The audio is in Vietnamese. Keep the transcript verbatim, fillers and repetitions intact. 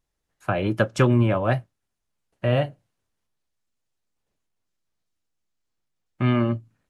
phải tập trung nhiều ấy. Thế. Ừ.